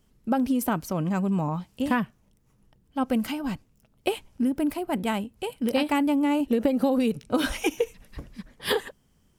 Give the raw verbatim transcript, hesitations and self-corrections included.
บางทีสับสนค่ะคุณหมอเอ๊ะเราเป็นไข้หวัดเอ๊ะหรือเป็นไข้หวัดใหญ่เอ๊ะหรืออาการยังไงหรือเป็นโควิด